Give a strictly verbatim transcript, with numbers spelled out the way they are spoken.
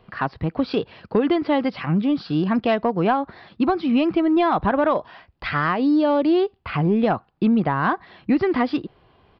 가수 백호씨, 골든차일드 장준씨 함께 할 거고요. 이번 주 유행템은요, 바로바로 다이어리 달력입니다. 요즘 다시